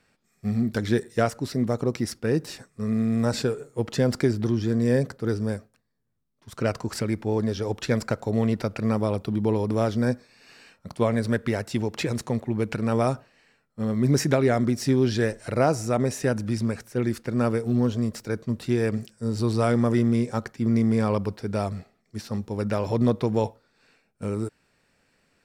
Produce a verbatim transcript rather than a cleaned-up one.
Mm, takže ja skúsim dva kroky späť. Naše občianske združenie, ktoré sme tú skrátku chceli pôvodne, že občianská komunita Trnava, ale to by bolo odvážne. Aktuálne sme piati v občianskom klube Trnava. My sme si dali ambíciu, že raz za mesiac by sme chceli v Trnave umožniť stretnutie so zaujímavými, aktívnymi, alebo teda by som povedal hodnotovo